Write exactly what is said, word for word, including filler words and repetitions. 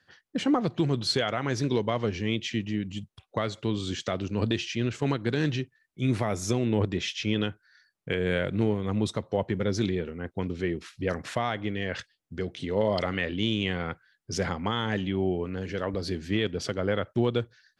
Eu chamava Turma do Ceará, mas englobava gente de, de quase todos os estados nordestinos. Foi uma grande invasão nordestina é, no, na música pop brasileira, né? Quando veio, vieram Fagner, Belchior, Amelinha, Zé Ramalho, né, Geraldo Azevedo, essa galera toda